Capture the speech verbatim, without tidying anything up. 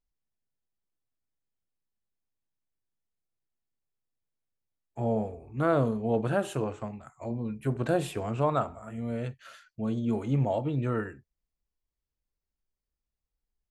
哦，那我不太适合双打，我不就不太喜欢双打吧，因为我有一毛病就是